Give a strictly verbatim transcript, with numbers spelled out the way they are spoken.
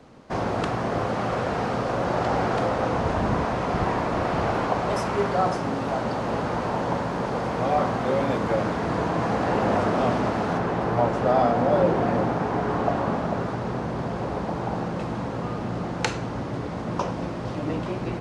Esse aqui tá assim, ah, eu nem quero. Mostrar, né?